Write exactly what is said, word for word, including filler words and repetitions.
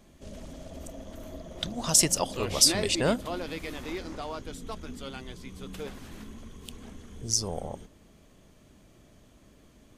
Du hast jetzt auch irgendwas für mich, ne? So.